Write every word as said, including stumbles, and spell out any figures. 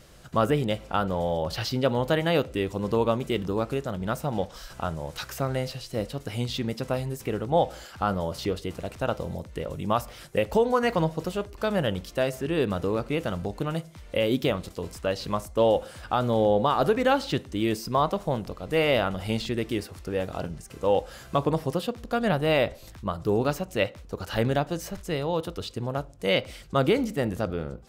まあぜひね、あのー、写真じゃ物足りないよっていうこの動画を見ている動画クリエイターの皆さんも、あのー、たくさん連写して、ちょっと編集めっちゃ大変ですけれども、あのー、使用していただけたらと思っております。で、今後ね、この Photoshop カメラに期待する、まあ、動画クリエイターの僕のね、えー、意見をちょっとお伝えしますと、あのー、まあ、Adobe Rush っていうスマートフォンとかで、あの、編集できるソフトウェアがあるんですけど、まあ、この Photoshop カメラで、まあ、動画撮影とかタイムラプス撮影をちょっとしてもらって、まあ、現時点で多分、